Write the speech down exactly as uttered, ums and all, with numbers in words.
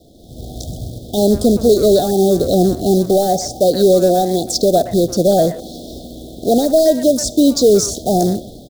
I'm completely honored and, and blessed that you are the one that stood up here today. Whenever I give speeches, um,